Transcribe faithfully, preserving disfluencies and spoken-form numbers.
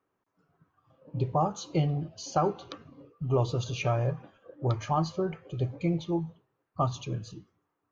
The parts in South Gloucestershire were transferred to the Kingswood constituency.